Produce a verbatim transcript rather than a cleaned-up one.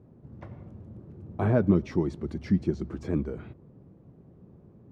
I had no choice but to treat you as a pretender.